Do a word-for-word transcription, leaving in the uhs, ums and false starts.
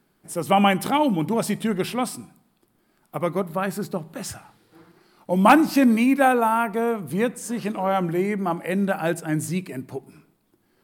Das war mein Traum und du hast die Tür geschlossen. Aber Gott weiß es doch besser. Und manche Niederlage wird sich in eurem Leben am Ende als ein Sieg entpuppen.